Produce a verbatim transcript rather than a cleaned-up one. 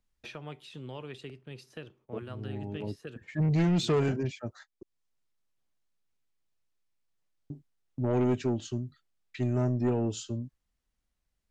yaşamak için Norveç'e gitmek isterim. Hollanda'ya Oo, gitmek isterim. Düşündüğümü söyledin şu an. Norveç olsun, Finlandiya olsun.